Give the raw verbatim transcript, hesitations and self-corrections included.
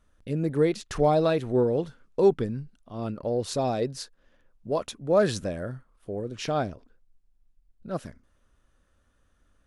In the great twilight world, open on all sides, what was there for the child? Nothing.